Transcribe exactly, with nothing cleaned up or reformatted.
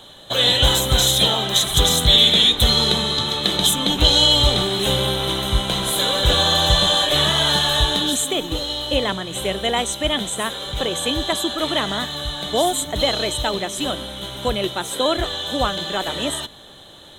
Pre las naciones su espíritu, su gloria, su gloria. Ministerio El Amanecer de la Esperanza presenta su programa Voz de Restauración con el pastor Juan Radamés